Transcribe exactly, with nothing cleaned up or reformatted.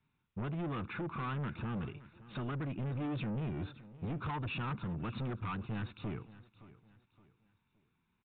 Whether you love true crime or comedy, celebrity interviews or news, you call the shots on what's in your podcast queue.